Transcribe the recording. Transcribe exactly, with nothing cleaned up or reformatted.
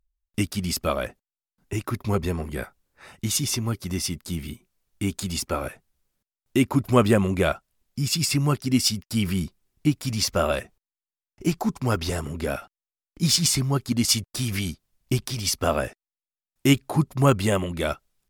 Et qui disparaît. Écoute-moi bien, mon gars. Ici, c'est moi qui décide qui vit et qui disparaît. Écoute-moi bien, mon gars. Ici, c'est moi qui décide qui vit et qui disparaît. Écoute-moi bien, mon gars. Ici, c'est moi qui décide qui vit et qui disparaît. Écoute-moi bien, mon gars.